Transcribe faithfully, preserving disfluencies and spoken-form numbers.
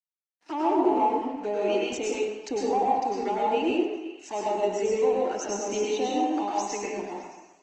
How long will it take to walk to Rowley for the Zero Association of Singapore?